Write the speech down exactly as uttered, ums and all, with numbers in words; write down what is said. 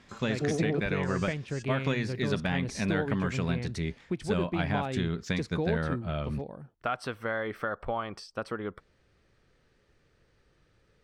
Barclays like, could take that over, but Barclays is a bank and they're a commercial entity, so I have to think that they're... Um, that's a very fair point. That's a really good point.